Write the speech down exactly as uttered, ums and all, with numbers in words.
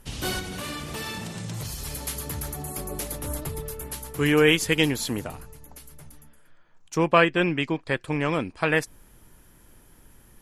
브이오에이 세계뉴스입니다. 조 바이든 미국 대통령은 팔레스